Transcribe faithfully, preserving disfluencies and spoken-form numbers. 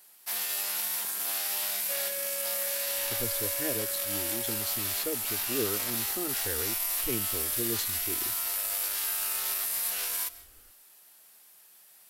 Professor Haddock's views on the same subject were, on the contrary, painful to listen to.